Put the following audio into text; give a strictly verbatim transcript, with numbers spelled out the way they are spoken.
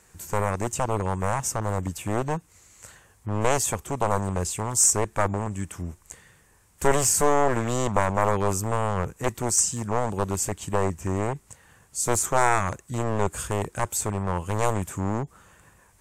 tout à l'heure des tirs de grand-mère, ça on a l'habitude. Mais surtout dans l'animation, c'est pas bon du tout. Tolisso, lui, bah, malheureusement, est aussi l'ombre de ce qu'il a été. Ce soir, il ne crée absolument rien du tout.